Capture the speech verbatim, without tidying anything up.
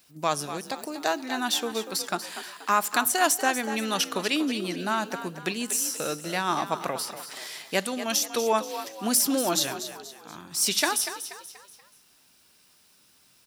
базовую такую, да, для нашего выпуска. А в конце оставим немножко времени на такой блиц для вопросов. Я думаю, что мы сможем сейчас